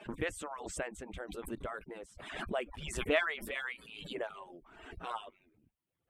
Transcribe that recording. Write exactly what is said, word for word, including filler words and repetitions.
visceral sense in terms of the darkness. Like these very, very, you know, um,